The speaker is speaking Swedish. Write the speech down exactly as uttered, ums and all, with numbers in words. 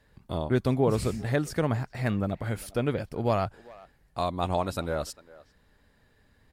Ja. Du vet, de går och så helst ska de ha händerna på höften, du vet, och bara... Ja, man har nästan deras